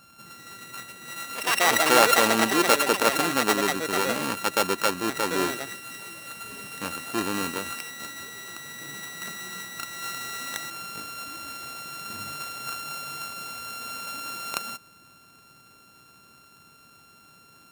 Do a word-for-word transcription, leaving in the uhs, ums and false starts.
Классно оно не будет, а сто процентов выглядит уже, ну, хотя бы как будто бы хуже не, да.